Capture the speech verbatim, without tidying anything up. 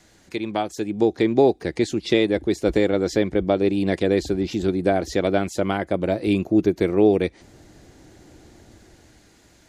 che rimbalza di bocca in bocca. Che succede a questa terra da sempre ballerina che adesso ha deciso di darsi alla danza macabra e incute terrore?